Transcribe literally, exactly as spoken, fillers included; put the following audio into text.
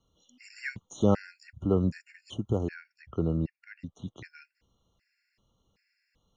Obtient un diplôme d'études supérieures d'économie politique et de droit.